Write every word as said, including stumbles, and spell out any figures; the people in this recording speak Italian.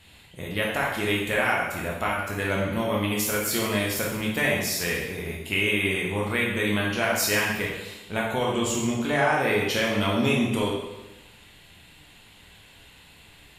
Gli attacchi reiterati da parte della nuova amministrazione statunitense eh, che vorrebbe rimangiarsi anche l'accordo sul nucleare, c'è un aumento